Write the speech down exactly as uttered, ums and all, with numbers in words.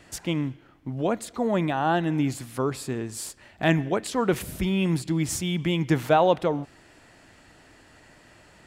asking, what's going on in these verses, and what sort of themes do we see being developed around